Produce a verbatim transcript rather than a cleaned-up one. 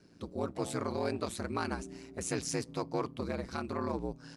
Tu cuerpo se rodó en Dos Hermanas es el sexto corto de Alejandro Lobo,